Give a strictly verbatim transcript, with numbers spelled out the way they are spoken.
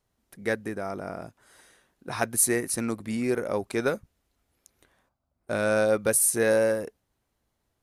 تجدد على لحد س- سنه كبير او كده. آه، بس